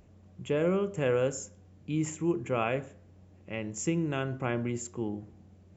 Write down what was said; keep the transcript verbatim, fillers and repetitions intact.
Gerald Terrace Eastwood Drive and Xingnan Primary School